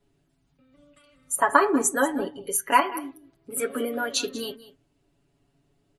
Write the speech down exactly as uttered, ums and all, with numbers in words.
Саванне знойной и бескрайней, где были ночи, дни,